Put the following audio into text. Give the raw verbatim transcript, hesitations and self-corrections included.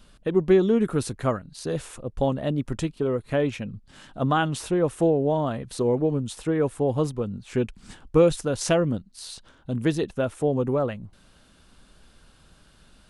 It would be a ludicrous occurrence if, upon any particular occasion, a man's three or four wives or a woman's three or four husbands should burst their cerements and visit their former dwelling.